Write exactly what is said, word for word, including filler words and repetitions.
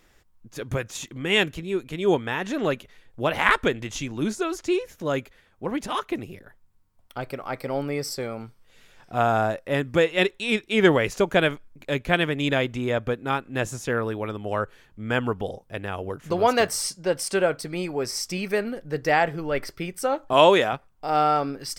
But man, can you can you imagine like what happened? Did she lose those teeth? Like, what are we talking here? I can I can only assume. Uh, and but and e- either way, still kind of uh, kind of a neat idea, but not necessarily one of the more memorable. And now a word from the one that's that stood out to me was Steven, the dad who likes pizza. Oh yeah. Um,